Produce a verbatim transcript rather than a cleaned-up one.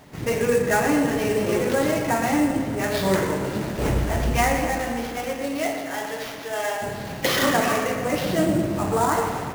Good, come in, everybody come in. Yes. Have you guys haven't missed anything yet? I just uh, put up a question of life.